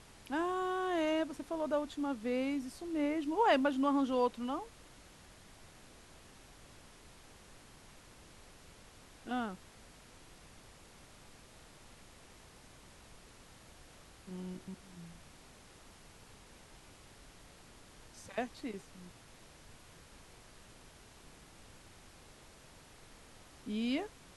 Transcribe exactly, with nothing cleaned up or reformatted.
Ah, é, você falou da última vez, isso mesmo. Ué, mas não arranjou outro, não? Ah. Hum, certíssimo. E?